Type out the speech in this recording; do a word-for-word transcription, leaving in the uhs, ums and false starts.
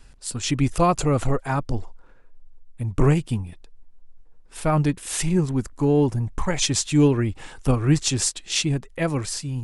So she bethought her of her apple, and breaking it, found it filled with gold and precious jewelry, the richest she had ever seen.